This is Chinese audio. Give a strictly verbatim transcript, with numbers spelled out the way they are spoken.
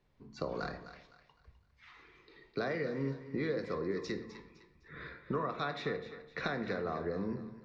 走来。来人越走越近，努尔哈赤看着老人